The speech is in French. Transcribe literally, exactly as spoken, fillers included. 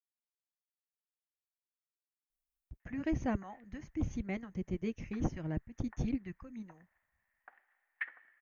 Plus récemment, deux spécimens ont été décrits sur la petite île de Comino.